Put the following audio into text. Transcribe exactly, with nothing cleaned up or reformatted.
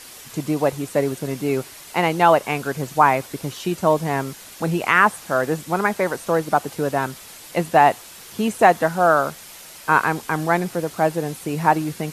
to do what he said he was going to do. And I know it angered his wife because she told him when he asked her, this is one of my favorite stories about the two of them, is that he said to her, I'm, I'm running for the presidency. How do you think